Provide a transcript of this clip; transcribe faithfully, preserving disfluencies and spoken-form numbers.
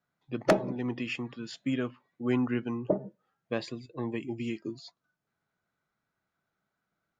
There being limitations to the speed of wind-driven vessels and vehicles.